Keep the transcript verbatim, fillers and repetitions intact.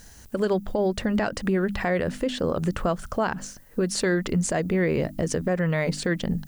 The little Pole turned out to be a retired official of the twelfth class who had served in Siberia as a veterinary surgeon.